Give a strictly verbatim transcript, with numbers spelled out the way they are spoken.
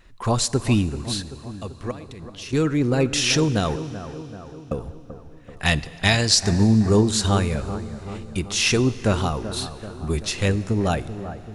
Across the fields, a bright and cheery light shone out, and as the moon rose higher, it showed the house which held the light.